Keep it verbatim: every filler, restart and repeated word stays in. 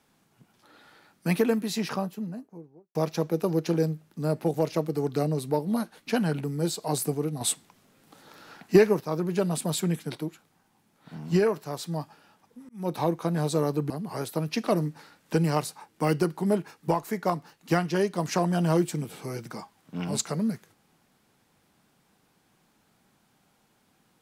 Մենք էլ այնպես իշխանություն ունենք, որ վարչապետը ոչ էլ այն փոխվարչապետը, որ դրանով զբաղվում է, չեն հելնում մեզ ազնվորեն ասում։ Երկրորդ Ադրբեջանն ասում է Սյունիքն էլ տուր։ Երրորդ ասում է մոտ հարյուր քանի հազար ադրբեջան, Հայաստանը չի կարող դնի հարց, բայց դեպքում էլ Բաքվի կամ Գյանջայի կամ Շահումյանի հայությունը հետ գա։ Հասկանում եք։